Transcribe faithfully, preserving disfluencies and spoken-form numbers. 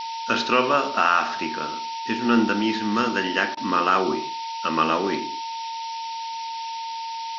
Es troba a Àfrica: és un endemisme del llac Malawi, a Malawi.